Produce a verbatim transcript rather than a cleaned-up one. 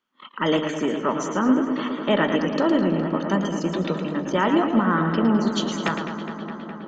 Alexis Rostand era direttore di un importante istituto finanziario ma anche musicista.